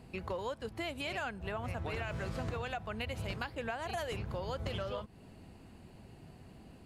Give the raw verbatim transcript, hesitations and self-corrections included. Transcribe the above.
El cogote, ¿ustedes vieron? Le vamos a pedir a la producción que vuelva a poner esa imagen. Lo agarra del cogote, lo domina.